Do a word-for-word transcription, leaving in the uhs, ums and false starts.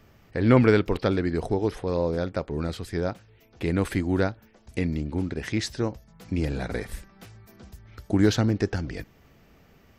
El nombre del portal de videojuegos fue dado de alta por una sociedad que no figura en ningún registro ni en la red. Curiosamente también,